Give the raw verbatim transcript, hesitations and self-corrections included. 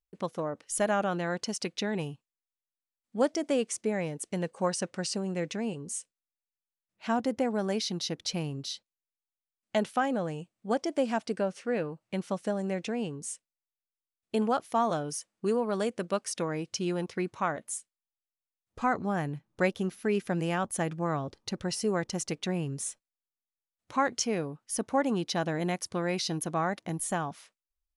Mapplethorpe set out on their artistic journey. What did they experience in the course of pursuing their dreams? How did their relationship change? And finally, what did they have to go through in fulfilling their dreams? In what follows, we will relate the book story to you in three parts. Part one, breaking free from the outside world to pursue artistic dreams. Part two, supporting each other in explorations of art and self.